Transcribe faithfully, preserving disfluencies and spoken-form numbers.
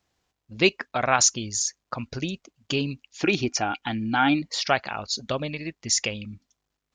Vic Oreski's complete game three-hitter and nine strikeouts dominated this game.